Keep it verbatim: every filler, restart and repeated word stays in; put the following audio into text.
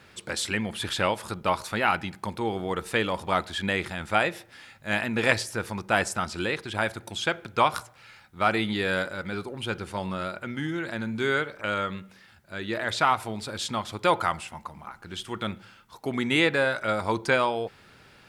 Dat is best slim op zichzelf gedacht van ja, die kantoren worden veelal gebruikt tussen negen en vijf. Uh, en de rest van de tijd staan ze leeg. Dus hij heeft een concept bedacht waarin je uh, met het omzetten van uh, een muur en een deur Um, Uh, je er 's avonds en 's nachts hotelkamers van kan maken. Dus het wordt een gecombineerde uh, hotel